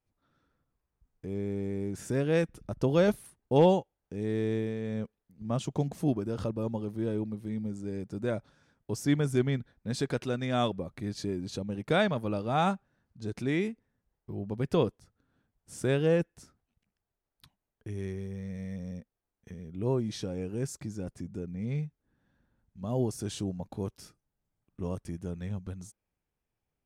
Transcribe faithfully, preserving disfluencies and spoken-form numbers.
סרט הטורף, או משהו קונג פו. בדרך כלל ביום הרביעי היו מביאים איזה, אתה יודע, עושים איזה מין נשק קטלני ארבע, כי יש אמריקאים, אבל הרע, ג'ט לי, הוא בביתות. סרט, אה, אה, לא איש ההרס, כי זה עתידני. מה הוא עושה שהוא מכות לא עתידני? הבן